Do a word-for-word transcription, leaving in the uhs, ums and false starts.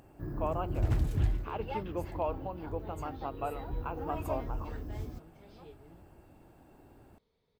کار نکردم. هر کی میگفت کار کن میگفتم من تنبلم، از من کار نکن.